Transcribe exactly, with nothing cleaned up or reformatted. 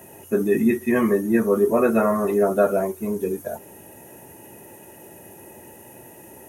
قله‌ای تیم ملی والیبال زنان ایران در رنکینگ جدید است.